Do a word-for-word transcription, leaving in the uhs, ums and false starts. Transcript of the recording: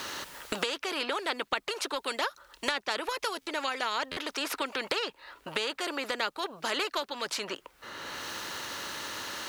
బేకరీలో నన్ను పట్టించుకోకుండా నా తరువాత వచ్చిన వాళ్ళ ఆర్డర్లు తీసుకుంటుంటే బేకర్ మీద నాకు భలే కోపం వచ్చింది.